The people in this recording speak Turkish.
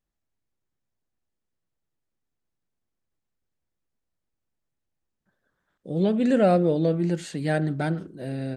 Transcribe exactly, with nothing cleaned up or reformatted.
Olabilir abi, olabilir. Yani ben